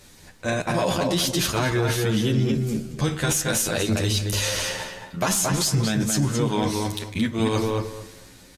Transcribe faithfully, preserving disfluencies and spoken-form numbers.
Äh, aber auch an dich die Frage für jeden Podcast-Gast eigentlich. Was müssen meine Zuhörer über